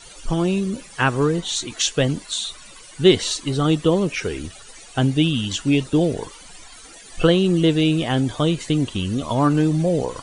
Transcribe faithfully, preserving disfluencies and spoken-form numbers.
Time, avarice, expense, this is idolatry, and these we adore. Plain living and high thinking are no more.